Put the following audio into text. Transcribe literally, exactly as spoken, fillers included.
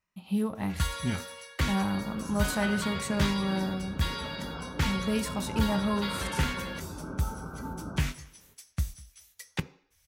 Heel echt. Ja. Ja, wat zij dus ook zo uh, bezig was in haar hoofd.